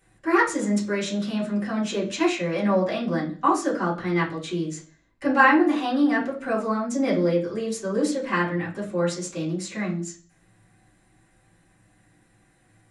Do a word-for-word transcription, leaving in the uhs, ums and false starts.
Perhaps his inspiration came from cone-shaped Cheshire in Old England, also called pineapple cheese, combined with the hanging up of provolones in Italy that leaves the looser pattern of the four sustaining strings.